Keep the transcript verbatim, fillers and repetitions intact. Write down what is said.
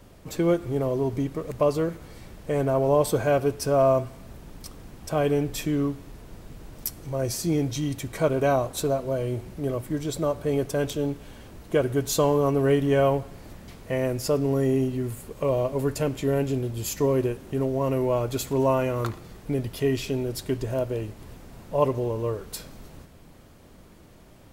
to it, you know, a little beeper, a buzzer, and I will also have it uh, tied into my C N G to cut it out, so that way, you know, if you're just not paying attention, you've got a good song on the radio, and suddenly you've uh, overtemped your engine and destroyed it. You don't want to uh, just rely on an indication. It's good to have a audible alert.